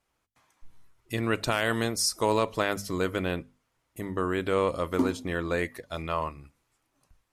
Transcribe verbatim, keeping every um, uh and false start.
In retirement, Scola plans to live in Imberido, a village near Lake Annone.